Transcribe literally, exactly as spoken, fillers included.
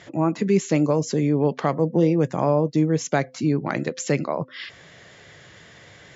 want to be single, so you will probably, with all due respect to you, wind up single.